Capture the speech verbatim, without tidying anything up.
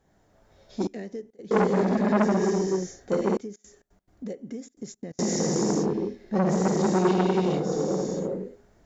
He added that he recognizes that it is that this is necessary when the situation is